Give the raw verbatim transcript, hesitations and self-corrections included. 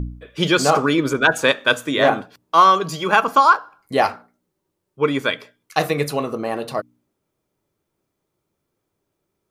He just no. screams and that's it. That's the yeah. end. Um, do you have a thought? Yeah. What do you think? I think it's one of the Minotaurs.